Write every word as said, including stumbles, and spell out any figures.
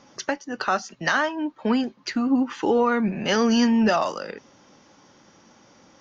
expected to cost nine point two four million dollars.